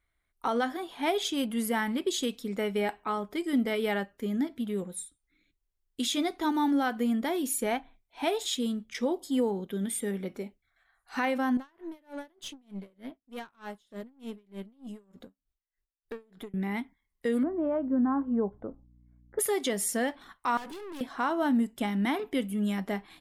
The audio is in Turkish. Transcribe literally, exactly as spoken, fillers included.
Allah'ın her şeyi düzenli bir şekilde ve altı günde yarattığını biliyoruz. İşini tamamladığında ise her şeyin çok iyi olduğunu söyledi. Hayvanlar meraların çimenleri veya ağaçların meyvelerini yiyordu. Öldürme, ölüm veya günah yoktu. Kısacası Adem ve Havva mükemmel bir dünyada